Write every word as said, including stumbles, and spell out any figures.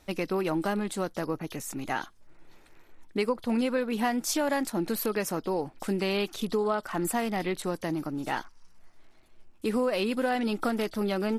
에게도 영감을 주었다고 밝혔습니다. 미국 독립을 위한 치열한 전투 속에서도 군대에 기도와 감사의 날을 주었다는 겁니다. 이후 에이브라함 링컨 대통령은